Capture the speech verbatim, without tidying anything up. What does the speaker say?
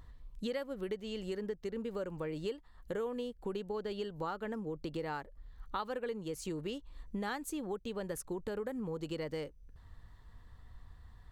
இரவு விடுதியில் இருந்து திரும்பி வரும் வழியில், ரோனி குடிபோதையில் வாகனம் ஓட்டுகிறார், அவர்களின் எஸ்யூவி நான்சி ஓட்டி வந்த ஸ்கூட்டருடன் மோதுகிறது.